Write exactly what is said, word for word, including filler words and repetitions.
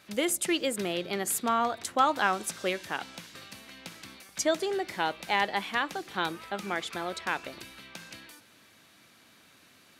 This treat is made in a small twelve ounce clear cup. Tilting the cup, add a half a pump of marshmallow topping.